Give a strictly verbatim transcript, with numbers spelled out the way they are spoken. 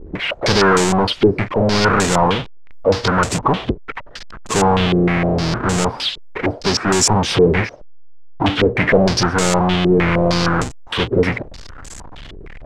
creó una especie como de regalo automático con una especie de sensores y prácticamente se dan fue